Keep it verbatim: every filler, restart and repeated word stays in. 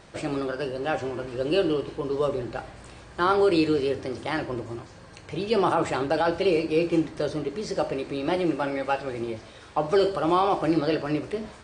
விஷயம் பண்ணுங்கிறத கங்காபிஷேகம் பண்ணுறது கங்கையில் கொண்டு போ அப்படின்ட்டா. நாங்கள் ஒரு இருபது இருபத்தஞ்சு கேனை கொண்டு போனோம். பெரிய மகாபிஷேகம் அந்த காலத்திலே எயிட்டீன் தௌசண்ட் ருபீஸுக்கு அப்போ இப்போ இமேஜின் பண்ணி பார்த்து நீங்கள் அவ்வளோ பிரமாதமாக பண்ணி முதல்ல பண்ணிவிட்டு